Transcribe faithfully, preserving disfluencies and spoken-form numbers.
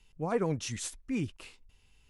Why don't you speak?